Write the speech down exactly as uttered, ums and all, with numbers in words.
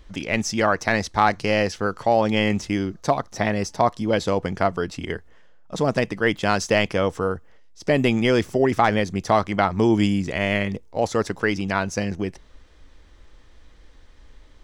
the N C R Tennis Podcast, for calling in to talk tennis, talk U S Open coverage here. I also want to thank the great John Stanko for spending nearly forty-five minutes with me talking about movies and all sorts of crazy nonsense with